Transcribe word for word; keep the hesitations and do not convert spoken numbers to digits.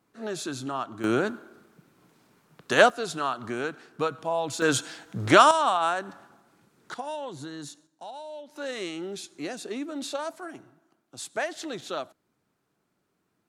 Sickness is not good. Death is not good. But Paul says, God causes all things, yes, even suffering, especially suffering.